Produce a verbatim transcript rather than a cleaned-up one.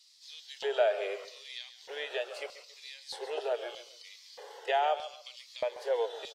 आहे पूर्वी ज्यांची सुरू झाली त्या बाबतीत